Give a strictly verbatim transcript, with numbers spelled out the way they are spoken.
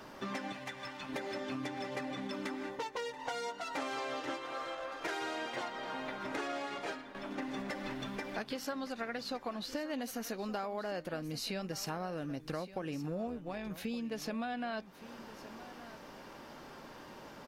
Aquí estamos de regreso con usted en esta segunda hora de transmisión de sábado en Metrópoli. Muy buen fin de semana.